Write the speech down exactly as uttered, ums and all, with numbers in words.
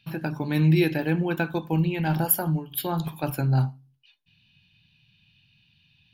Nazkagartetako mendi eta eremuetako ponien arraza multzoan kokatzen da.